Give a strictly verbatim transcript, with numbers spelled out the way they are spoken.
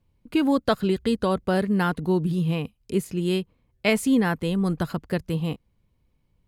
کہ وہ تخلیقی طور پر نعت گو بھی ہیں اس لیے ایسی نعتیں منتخب کرتے ہیں ۔